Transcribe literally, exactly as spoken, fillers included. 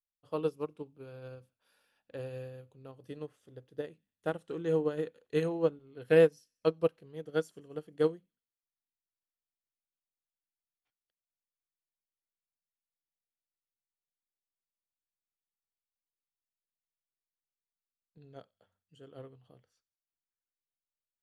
خالص برضه ب آآ كنا واخدينه في الابتدائي، تعرف تقول لي هو إيه إيه هو الغاز أكبر كمية غاز في الغلاف الجوي؟ لأ، مش الأرجون خالص.